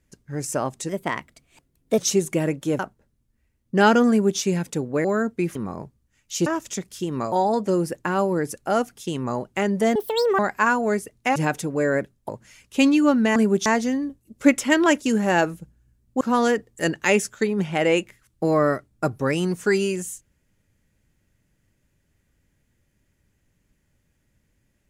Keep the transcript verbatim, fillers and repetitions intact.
herself to the fact that she's got to give up. Not only would she have to wear before chemo, she after chemo, all those hours of chemo, and then three more hours and have to wear it all. Can you imagine? Would you imagine? Pretend like you have, we'll call it an ice cream headache or a brain freeze.